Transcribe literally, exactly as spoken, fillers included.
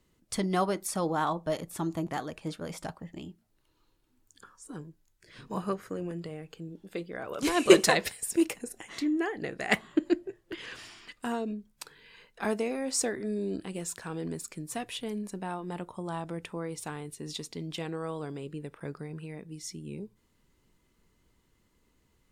to know it so well, but it's something that like has really stuck with me. Awesome. Well, hopefully one day I can figure out what my blood type is, because I do not know that. um, are there certain, I guess, common misconceptions about medical laboratory sciences just in general, or maybe the program here at V C U?